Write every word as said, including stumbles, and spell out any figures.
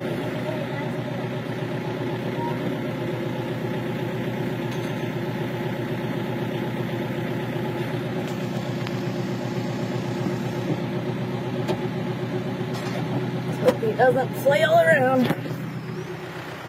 Hope he doesn't flail around.